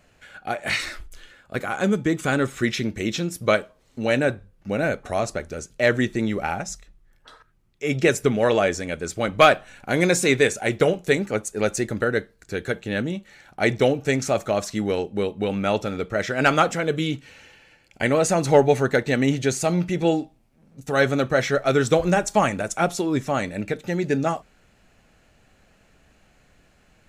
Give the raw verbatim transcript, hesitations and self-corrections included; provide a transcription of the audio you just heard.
I, like, I'm a big fan of preaching patience, but when a when a prospect does everything you ask, it gets demoralizing at this point. But I'm going to say this. I don't think, let's let's say compared to, to Kotkaniemi, I don't think Slafkovsky will, will, will melt under the pressure. And I'm not trying to be, I know that sounds horrible for Kotkaniemi. He just, some people thrive under pressure, others don't. And that's fine. That's absolutely fine. And Kotkaniemi did not